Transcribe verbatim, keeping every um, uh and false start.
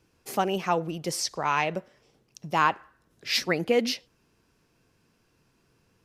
funny how we describe that shrinkage.